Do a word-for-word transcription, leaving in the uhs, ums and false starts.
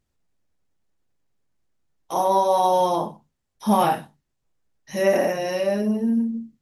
ああ、はい。へえ。